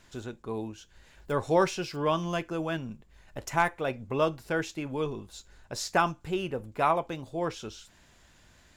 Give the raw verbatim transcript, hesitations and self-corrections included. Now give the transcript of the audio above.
as it goes. Their horses run like the wind, attack like bloodthirsty wolves, a stampede of galloping horses.